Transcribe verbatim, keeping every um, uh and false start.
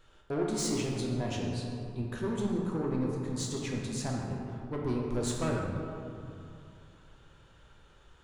All decisions and measures, including the calling of the Constituent Assembly, were being postponed.